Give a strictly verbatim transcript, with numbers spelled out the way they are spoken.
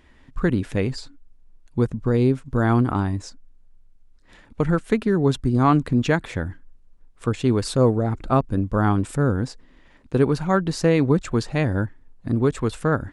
pretty face, with brave brown eyes. But her figure was beyond conjecture, for she was so wrapped up in brown furs that it was hard to say which was hair and which was fur.